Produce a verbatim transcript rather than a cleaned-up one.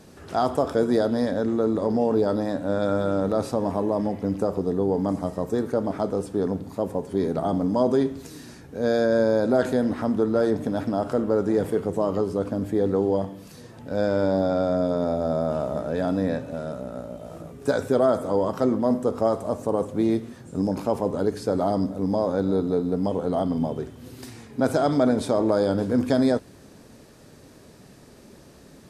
أعتقد يعني الأمور يعني لا سمح الله ممكن تأخذ اللي هو منحى خطير كما حدث في المنخفض في العام الماضي، لكن الحمد لله يمكن إحنا أقل بلدية في قطاع غزة كان فيها اللي هو يعني تأثيرات أو أقل منطقة تأثرت بالمنخفض أليكسا العام المر العام الماضي. نتأمل إن شاء الله يعني بإمكانيات